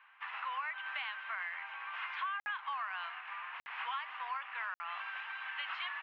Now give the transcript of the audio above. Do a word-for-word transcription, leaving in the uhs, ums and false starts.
Gord Bamford, Tara Oram, One More Girl, The Jim